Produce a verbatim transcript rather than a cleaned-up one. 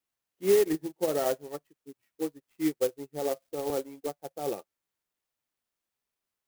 que eles encorajam atitudes positivas em relação à língua catalã.